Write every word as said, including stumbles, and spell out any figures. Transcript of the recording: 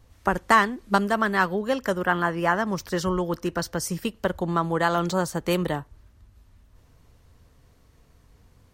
Per tant, vam demanar a Google que durant la diada mostrés un logotip específic per commemorar l'onze de setembre.